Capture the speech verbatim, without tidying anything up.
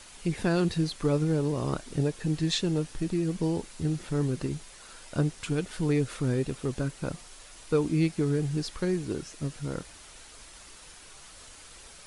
He found his brother-in-law in a condition of pitiable infirmity, and dreadfully afraid of Rebecca, though eager in his praises of her.